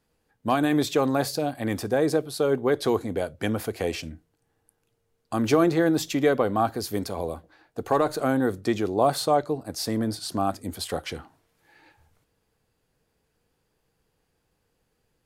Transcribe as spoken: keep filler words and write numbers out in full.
My name is John Lester, and in today's episode, we're talking about BIMification. I'm joined here in the studio by Markus Winterholler, the product owner of Digital Lifecycle at Siemens Smart Infrastructure.